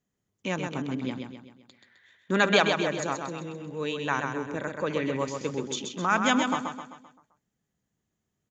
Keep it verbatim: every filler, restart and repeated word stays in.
e alla pandemia. Non abbiamo viaggiato in lungo e in largo per raccogliere le vostre voci, ma abbiamo fatto